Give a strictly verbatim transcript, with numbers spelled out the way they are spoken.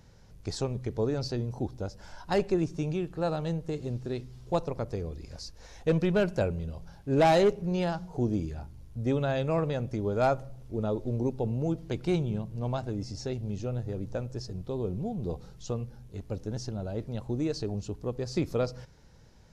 que, son, que podrían ser injustas, hay que distinguir claramente entre cuatro categorías. En primer término, la etnia judía, de una enorme antigüedad, una, un grupo muy pequeño, no más de dieciséis millones de habitantes en todo el mundo, son, eh, pertenecen a la etnia judía según sus propias cifras.